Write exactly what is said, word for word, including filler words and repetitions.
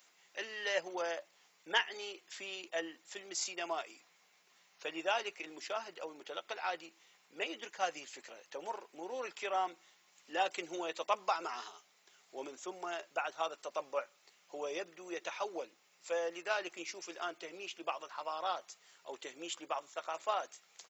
اللي هو معني في الفيلم السينمائي، فلذلك المشاهد أو المتلقي العادي ما يدرك هذه الفكرة، تمر مرور الكرام، لكن هو يتطبع معها، ومن ثم بعد هذا التطبع هو يبدو يتحول. فلذلك نشوف الآن تهميش لبعض الحضارات أو تهميش لبعض الثقافات